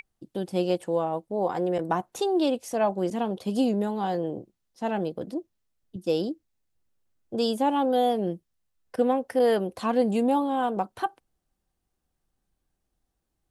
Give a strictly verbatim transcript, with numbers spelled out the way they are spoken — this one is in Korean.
또 되게 좋아하고 아니면 마틴 게릭스라고 이 사람 되게 유명한 사람이거든? 디제이. 근데 이 사람은 그만큼 다른 유명한 막 팝